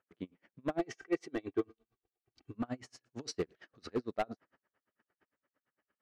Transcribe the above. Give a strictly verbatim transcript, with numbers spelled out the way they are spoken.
mais crescimento, mais você. Os resultados